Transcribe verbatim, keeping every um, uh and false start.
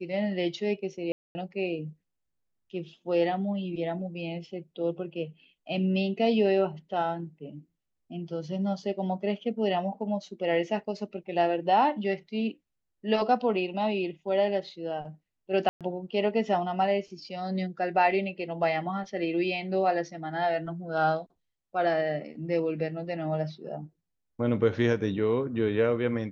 insistir en el hecho de que sería bueno que, que fuéramos y viéramos bien el sector, porque en Minca llueve bastante. Entonces, no sé, ¿cómo crees que podríamos como superar esas cosas? Porque la verdad, yo estoy loca por irme a vivir fuera de la ciudad, pero tampoco quiero que sea una mala decisión, ni un calvario, ni que nos vayamos a salir huyendo a la semana de habernos mudado para devolvernos de nuevo a la ciudad. Bueno, pues fíjate, yo, yo ya obviamente